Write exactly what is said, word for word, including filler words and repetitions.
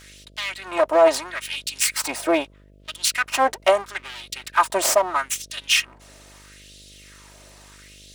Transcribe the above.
Started in the uprising of eighteen sixty-three, but was captured and liberated after some months' detention.